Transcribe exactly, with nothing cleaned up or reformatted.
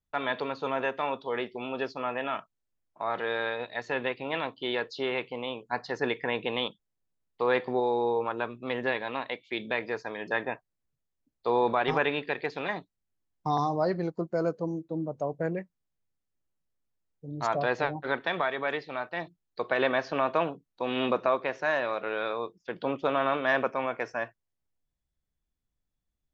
हाँ, मैं तुम्हें सुना देता हूँ, थोड़ी तुम मुझे सुना देना। और अ, ऐसे देखेंगे ना कि अच्छी है कि नहीं, अच्छे से लिख रहे हैं कि नहीं। तो एक वो मतलब मिल जाएगा ना, एक फीडबैक जैसा मिल जाएगा। तो बारी हाँ बारी की करके सुने। हाँ हाँ भाई बिल्कुल, पहले तुम तुम बताओ पहले, तुम हाँ, तो स्टार्ट ऐसा करो। करते हैं, बारी बारी सुनाते हैं। तो पहले मैं सुनाता हूँ, तुम बताओ कैसा है, और अ, फिर तुम सुनाना, मैं बताऊंगा कैसा है।